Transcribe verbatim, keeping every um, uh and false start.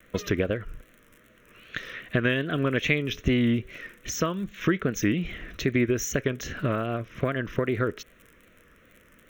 together. And then I'm going to change the sum frequency to be the second uh, four hundred forty hertz.